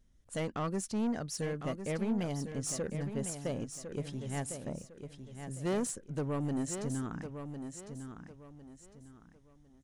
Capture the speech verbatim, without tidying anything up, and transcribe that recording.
Saint Augustine observed Saint Augustine that every man is certain of his faith if he has faith. This the Romanists deny.